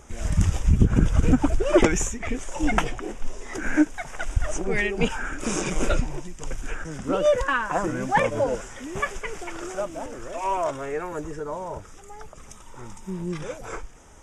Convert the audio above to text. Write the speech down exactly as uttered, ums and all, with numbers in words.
Squirted me. Mira, huevo. Oh, man, you don't want this at all.